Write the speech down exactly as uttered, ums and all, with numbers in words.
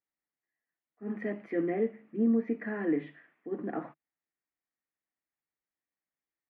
Konzeptionell wie musikalisch wurden auch